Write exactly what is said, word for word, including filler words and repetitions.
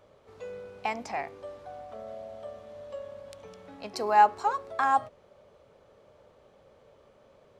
Enter. It will pop up